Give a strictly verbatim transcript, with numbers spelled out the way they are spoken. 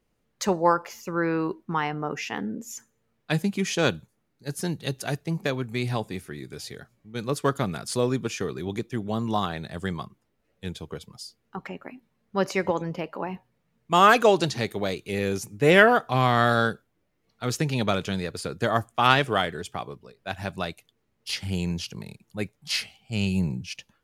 to work through my emotions. I think you should. It's an, it's, I think that would be healthy for you this year. But let's work on that slowly but surely. We'll get through one line every month until Christmas. Okay, great. What's your golden takeaway? My golden takeaway is there are, I was thinking about it during the episode, there are five writers probably that have like changed me, like changed